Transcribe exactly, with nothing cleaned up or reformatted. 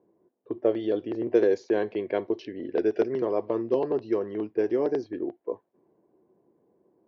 Tuttavia il disinteresse anche in campo civile determinò l'abbandono di ogni ulteriore sviluppo.